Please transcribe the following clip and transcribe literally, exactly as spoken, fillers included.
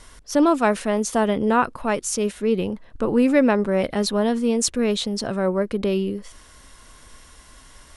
Some of our friends thought it not quite safe reading, but we remember it as one of the inspirations of our workaday youth.